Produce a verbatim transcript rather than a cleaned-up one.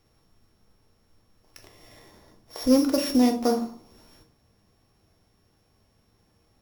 свинка шнепа.